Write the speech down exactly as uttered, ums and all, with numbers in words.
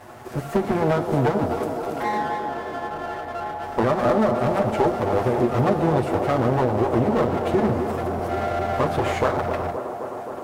Thinking about condone. Like, I'm, I'm not, I'm not joking. Like, I'm not doing this for time. I'm going, are you going to be kidding me? That's a shock.